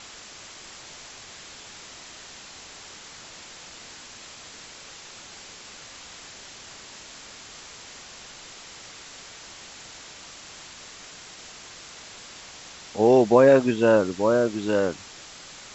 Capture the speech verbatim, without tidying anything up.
Oo, baya güzel, baya güzel.